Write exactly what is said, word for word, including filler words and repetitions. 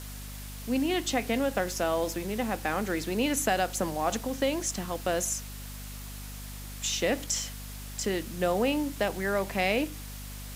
we need to check in with ourselves. We need to have boundaries. We need to set up some logical things to help us shift to knowing that we're okay.